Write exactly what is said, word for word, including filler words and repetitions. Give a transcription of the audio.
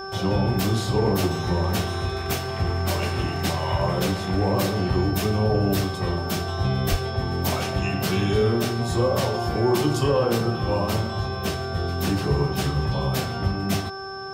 On the sort of blind, I keep my eyes wide open all the time. I keep the ends out for the time that binds, because you're mine.